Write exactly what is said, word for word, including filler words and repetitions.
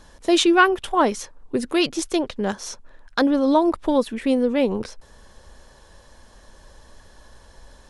though she rang twice, with great distinctness, and with a long pause between the rings.